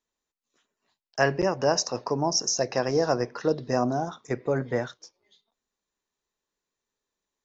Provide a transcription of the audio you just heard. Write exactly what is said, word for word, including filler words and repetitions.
Albert Dastre commence sa carrière avec Claude Bernard et Paul Bert.